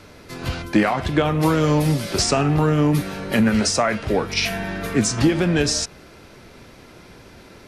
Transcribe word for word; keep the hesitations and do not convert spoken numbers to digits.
The octagon room, the sun room, and then the side porch. It's given this